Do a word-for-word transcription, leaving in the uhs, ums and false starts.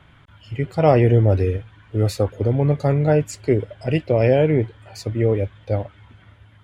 昼から夜まで、およそ子供の考えつくありとあらゆる遊びをやった